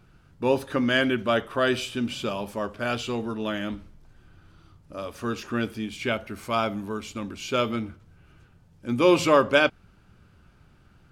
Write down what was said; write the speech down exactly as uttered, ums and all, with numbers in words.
both commanded by Christ himself, our Passover lamb, uh, First Corinthians chapter five and verse number seven. And those are baptized.